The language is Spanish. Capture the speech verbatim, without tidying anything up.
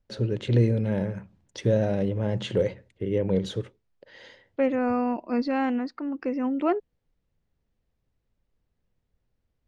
sur de Chile y de una ciudad llamada Chiloé, que queda muy al sur. Pero, o sea, no es como que sea un duende.